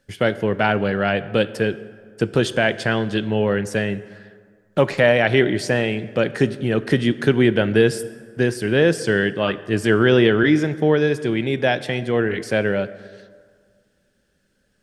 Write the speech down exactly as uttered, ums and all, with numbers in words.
respectful or bad way, right? But to to push back, challenge it more, and saying, okay, I hear what you're saying, but could you know could you could we have done this, this or this, or like, is there really a reason for this? Do we need that change order, et cetera?